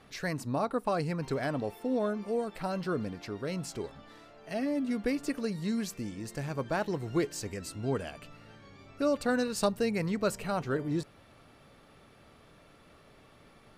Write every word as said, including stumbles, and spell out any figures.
transmogrify him into animal form, or conjure a miniature rainstorm. And you basically use these to have a battle of wits against Mordak. He'll turn into something and you must counter it with using